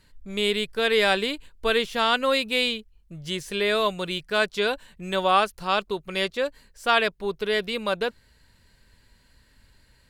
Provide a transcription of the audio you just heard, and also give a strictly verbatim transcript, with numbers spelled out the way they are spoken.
मेरी घरैआह्‌ली परेशान होई गेई जिसलै ओह् अमरीका च नबास थाह्‌र तुप्पने च साढ़े पुत्तरै दी मदद...